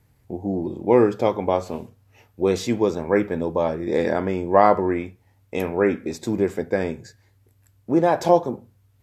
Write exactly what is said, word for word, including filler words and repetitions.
who was worse, talking about some, well, she wasn't raping nobody. I mean, robbery and rape is two different things. We're not talking,